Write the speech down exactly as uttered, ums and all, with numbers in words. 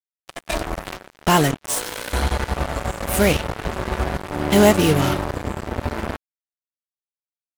balanced, free, whoever you are.